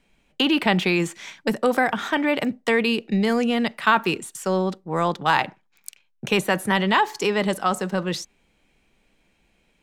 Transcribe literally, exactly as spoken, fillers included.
eighty countries with over one hundred thirty million copies sold worldwide. In case that's not enough, David has also published